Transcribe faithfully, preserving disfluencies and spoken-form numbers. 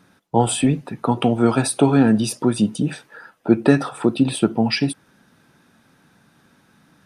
Ensuite, quand on veut restaurer un dispositif, peut-être faut-il se pencher